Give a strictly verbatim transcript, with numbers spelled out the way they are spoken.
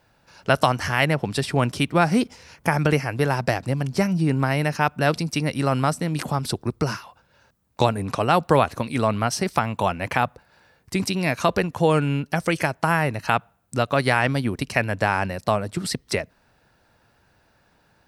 แล้วตอนท้ายเนี่ยผมจะชวนคิดว่าเฮ้ยการบริหารเวลาแบบนี้มันยั่งยืนไหมนะครับแล้วจริงๆอีลอนมัสก์เนี่ยมีความสุขหรือเปล่าก่อนอื่นขอเล่าประวัติของอีลอนมัสก์ให้ฟังก่อนนะครับจริงๆอ่ะเขาเป็นคนแอฟริกาใต้นะครับแล้วก็ย้ายมาอยู่ที่แคนาดาเนี่ยตอนอายุสิบเจ็ด